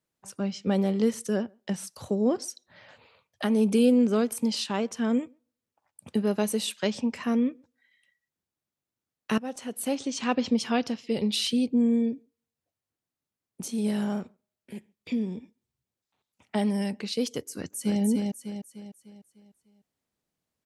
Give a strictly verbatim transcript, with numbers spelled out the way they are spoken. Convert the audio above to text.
euch, meine Liste ist groß. An Ideen soll es nicht scheitern, über was ich sprechen kann. Aber tatsächlich habe ich mich heute dafür entschieden, dir eine Geschichte zu erzählen.